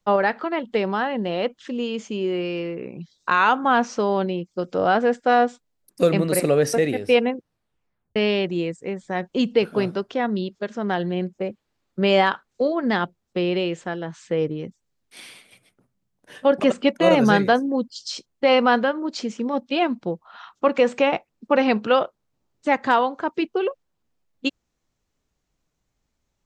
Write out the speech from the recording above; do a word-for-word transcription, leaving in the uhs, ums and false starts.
Ahora con el tema de Netflix y de Amazon y con todas estas Todo el mundo empresas solo ve pues, que series. tienen series, exacto. Y te Ajá. cuento que a mí personalmente me da una pereza las series, porque es que te Maratón de series. demandan much- te demandan muchísimo tiempo, porque es que, por ejemplo, se acaba un capítulo